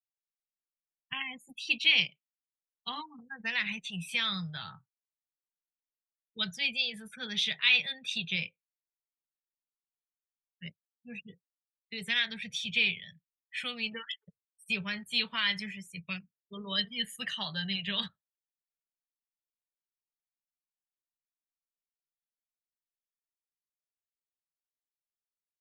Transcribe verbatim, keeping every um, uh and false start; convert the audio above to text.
I S T J。哦，那咱俩还挺像的。我最近一次测的是 I N T J。对，就是对，咱俩都是 T J 人，说明都是喜欢计划，就是喜欢有逻辑思考的那种。